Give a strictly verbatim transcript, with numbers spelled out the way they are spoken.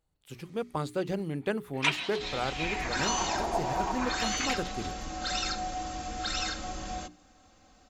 ژٕ چھکھ مےٚ پنژتأجی منٹن فونس پیٹھ پیارنٲوتھ ونان ز ژٕ ہیککھ نہٕ مےٚ کانٛہہ تہ مدد کٔرتھ۔